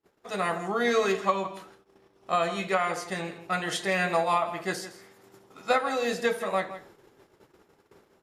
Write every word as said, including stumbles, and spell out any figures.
And I really hope uh, you guys can understand a lot, because that really is different. Like